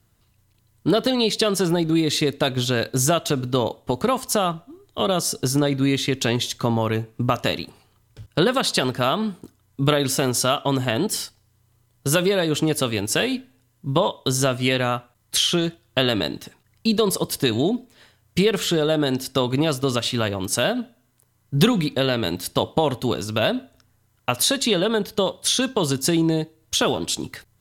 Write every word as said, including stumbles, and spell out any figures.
Na tylnej ściance znajduje się także zaczep do pokrowca oraz znajduje się część komory baterii. Lewa ścianka BrailleSense'a On Hand zawiera już nieco więcej, bo zawiera trzy elementy. Idąc od tyłu, pierwszy element to gniazdo zasilające, drugi element to port U S B, a trzeci element to trzypozycyjny przełącznik.